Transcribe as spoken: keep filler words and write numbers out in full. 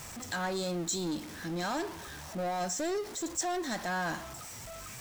아이엔지 하면 무엇을 추천하다.